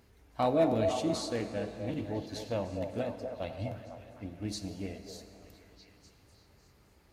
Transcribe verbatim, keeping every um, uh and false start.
However, she said that many hotels felt neglected by him in recent years.